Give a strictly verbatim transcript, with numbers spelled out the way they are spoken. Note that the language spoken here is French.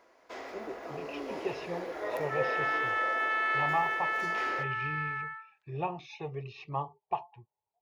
L'explication serait ceci: la mort partout exige l'ensevelissement partout.